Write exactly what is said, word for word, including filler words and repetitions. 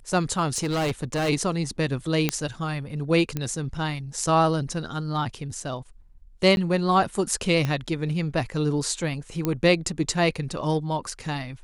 Sometimes he lay for days on his bed of leaves at home in weakness and pain, silent and unlike himself. Then, when Lightfoot's care had given him back a little strength, he would beg to be taken to Old Mock's cave.